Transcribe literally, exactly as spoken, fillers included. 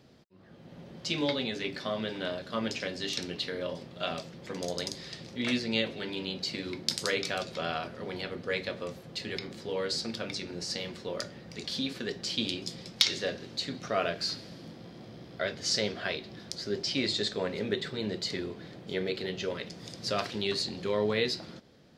T-molding is a common, uh, common transition material uh, for molding. You're using it when you need to break up, uh, or when you have a breakup of two different floors, sometimes even the same floor. The key for the T is that the two products are at the same height. So the T is just going in between the two, and you're making a joint. It's often used in doorways